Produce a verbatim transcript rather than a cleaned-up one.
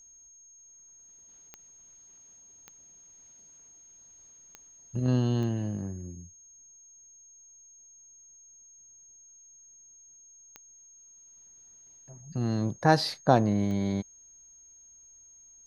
うーん。うん、確かに、